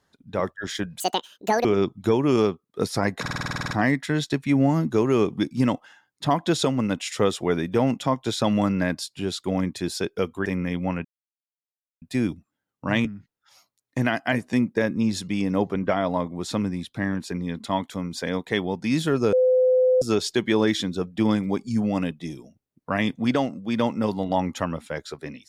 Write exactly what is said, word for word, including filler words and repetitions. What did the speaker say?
doctor should sit there. Go to, uh, go to a, a psychiatrist if you want. Go to, you know, talk to someone that's trustworthy. Don't talk to someone that's just going to say a great thing they want to do, right? Mm-hmm. And I, I think that needs to be an open dialogue with some of these parents, and you know, talk to them and say, okay, well, these are the the stipulations of doing what you want to do, right? We don't we don't know the long term effects of anything.